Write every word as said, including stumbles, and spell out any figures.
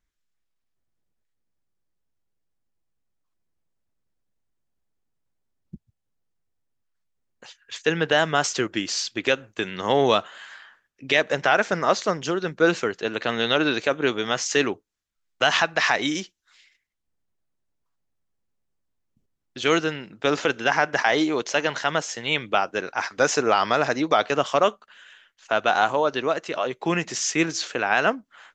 الفيلم ده ماستر بيس بجد. ان هو جاب، انت عارف ان اصلا جوردن بيلفورت اللي كان ليوناردو دي كابريو بيمثله ده حد حقيقي. جوردن بيلفورد ده حد حقيقي، واتسجن خمس سنين بعد الأحداث اللي عملها دي، وبعد كده خرج. فبقى هو دلوقتي أيقونة السيلز في العالم.